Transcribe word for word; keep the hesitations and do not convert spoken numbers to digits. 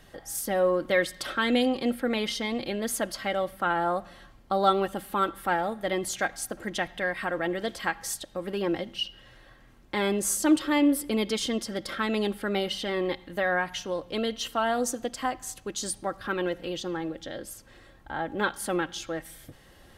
So there's timing information in the subtitle file along with a font file that instructs the projector how to render the text over the image. And sometimes, in addition to the timing information, there are actual image files of the text, which is more common with Asian languages, uh, not so much with